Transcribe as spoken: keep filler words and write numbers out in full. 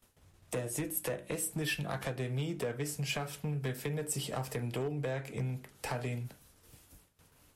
Der Sitz der Estnischen Akademie der Wissenschaften befindet sich auf dem Domberg in Tallinn.